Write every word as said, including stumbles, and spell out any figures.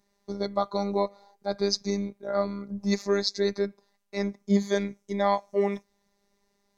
the Bakongo that has been um, deforested, and even in our own